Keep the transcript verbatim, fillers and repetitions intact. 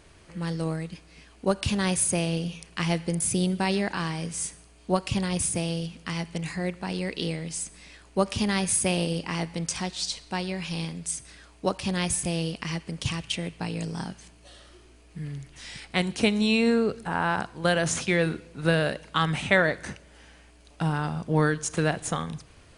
My Lord, what can I say? I have been seen by your eyes. What can I say? I have been heard by your ears. What can I say? I have been touched by your hands. What can I say? I have been captured by your love. Mm. And can you uh, let us hear the Amharic uh, words to that song?